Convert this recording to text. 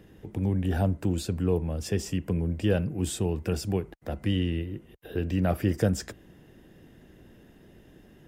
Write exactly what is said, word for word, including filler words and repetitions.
pengundi hantu sebelum sesi pengundian usul tersebut, tapi dinafikan